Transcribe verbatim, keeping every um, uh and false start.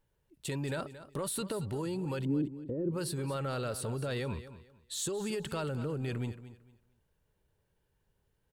చెందిన ప్రస్తుత బోయింగ్ మరియు ఎయిర్బస్ విమానాల సముదాయం సోవియట్ కాలంలో నిర్మి